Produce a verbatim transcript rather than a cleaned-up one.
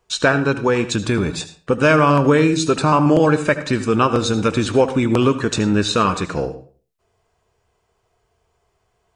standard way to do it, but there are ways that are more effective than others, and that is what we will look at in this article.